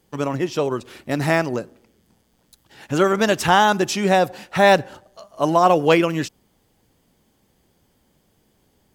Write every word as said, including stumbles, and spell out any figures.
bit on his shoulders and handle it. Has there ever been a time that you have had a lot of weight on your shoulders?